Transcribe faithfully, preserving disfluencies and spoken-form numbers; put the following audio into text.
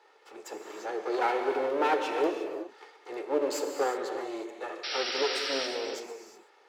for me to lose out. But yeah, I would imagine, and it wouldn't surprise me that over the next few years,